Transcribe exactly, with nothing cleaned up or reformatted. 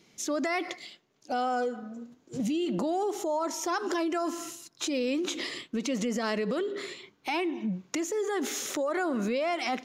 so that uh, we go for some kind of change which is desirable. And this is a forum where